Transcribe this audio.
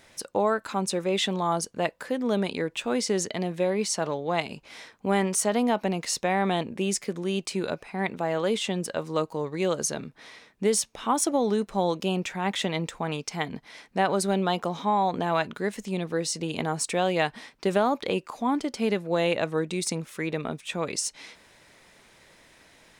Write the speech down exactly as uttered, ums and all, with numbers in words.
or conservation laws that could limit your choices in a very subtle way. When setting up an experiment, these could lead to apparent violations of local realism. This possible loophole gained traction in twenty ten. That was when Michael Hall, now at Griffith University in Australia, developed a quantitative way of reducing freedom of choice.